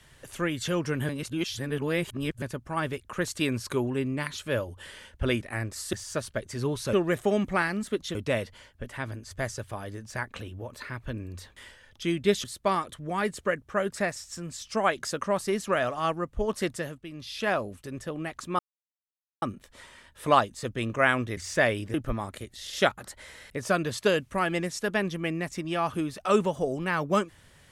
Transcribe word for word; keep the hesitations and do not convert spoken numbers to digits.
Three children who are working at a private Christian school in Nashville. Police and suspect is also reform plans which are dead but haven't specified exactly what happened. Judicial sparked widespread protests and strikes across Israel are reported to have been shelved until next month. Flights have been grounded, say the supermarkets shut. It's understood Prime Minister Benjamin Netanyahu's overhaul now won't